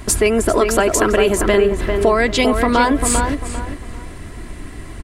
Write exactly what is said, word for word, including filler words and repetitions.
Things that looks like somebody has been foraging for months.